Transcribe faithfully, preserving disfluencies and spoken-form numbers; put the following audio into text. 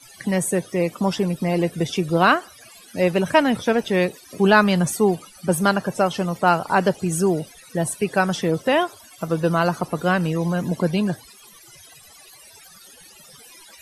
כנסת כמו שהיא מתנהלת בשגרה, ולכן אני חושבת שכולם ינסו בזמן הקצר שנותר עד הפיזור להספיק כמה שיותר, אבל במהלך הפגרה הם יהיו מוקדים לכך.